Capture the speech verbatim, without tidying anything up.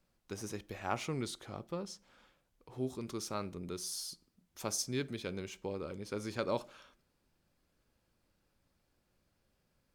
das ist echt Beherrschung des Körpers, hochinteressant und das fasziniert mich an dem Sport eigentlich. Also ich hatte auch